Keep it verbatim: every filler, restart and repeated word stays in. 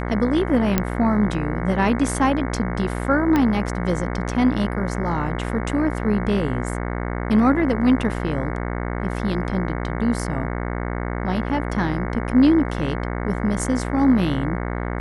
I believe that I informed you that I decided to defer my next visit to Ten Acres Lodge for two or three days in order that Winterfield, if he intended to do so, might have time to communicate with Missus Romaine